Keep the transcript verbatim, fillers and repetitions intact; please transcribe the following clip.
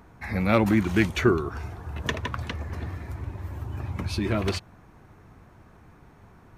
and that'll be the big tour. See how this